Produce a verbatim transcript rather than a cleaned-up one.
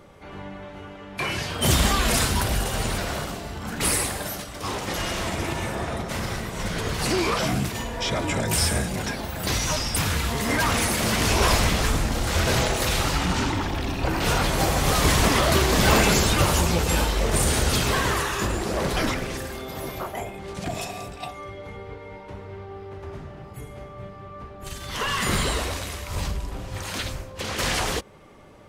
Shall transcend.